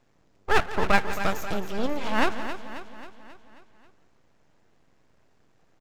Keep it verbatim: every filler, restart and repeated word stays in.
What products does Adrian have?